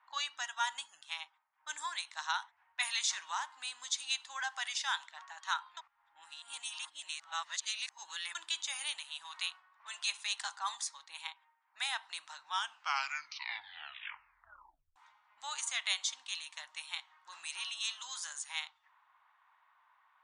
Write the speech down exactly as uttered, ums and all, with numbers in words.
कोई परवाह नहीं है। उन्होंने कहा, पहले शुरुआत में मुझे ये थोड़ा परेशान करता था। उनके चेहरे नहीं होते, उनके फेक अकाउंट्स होते हैं। मैं अपने भगवान वो इसे अटेंशन के लिए करते हैं। वो मेरे लिए लूजर्स हैं।